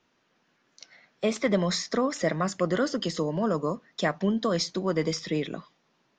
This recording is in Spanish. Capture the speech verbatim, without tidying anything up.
Este demostró ser más poderoso que su homólogo, que a punto estuvo de destruirlo.